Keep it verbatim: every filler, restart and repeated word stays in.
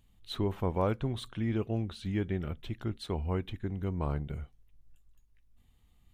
Zur Verwaltungsgliederung siehe den Artikel zur heutigen Gemeinde.